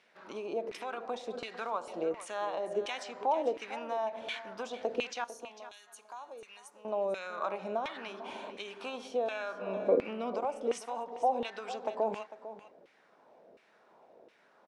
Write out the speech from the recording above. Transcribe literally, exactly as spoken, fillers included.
Як твори пишуть дорослі, це дитячий погляд, і він дуже такий часом цікавий, ну, оригінальний, який, ну, дорослі свого погляду вже такого